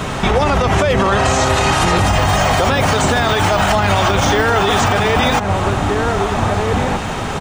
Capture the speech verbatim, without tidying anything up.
One of the favorites to make the Stanley Cup final this year, these Canadians.